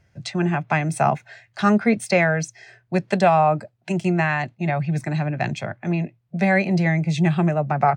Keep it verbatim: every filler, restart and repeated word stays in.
two and a half by himself, concrete stairs with the dog, thinking that, you know, he was going to have an adventure. I mean, very endearing because you know how I love my